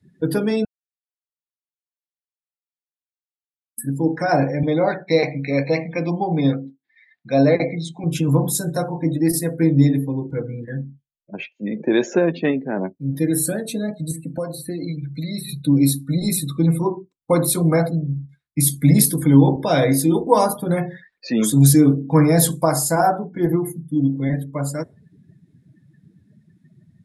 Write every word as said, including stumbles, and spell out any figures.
Eu também. Ele falou, cara, é a melhor técnica, é a técnica do momento. Galera que descontínuo, vamos sentar qualquer dia desse e aprender, ele falou pra mim, né? Acho que é interessante, hein, cara? Interessante, né? Que diz que pode ser implícito, explícito. Quando ele falou pode ser um método explícito, eu falei, opa, isso eu gosto, né? Sim. Se você conhece o passado, prevê o futuro. Conhece o passado,